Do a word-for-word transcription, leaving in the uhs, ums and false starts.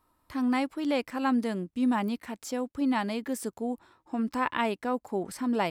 थांनाय फैलाय खालामदों बिमानि खाथियाव फैनानै गोसोखौ हमथा आइ गावखौ सामलाय.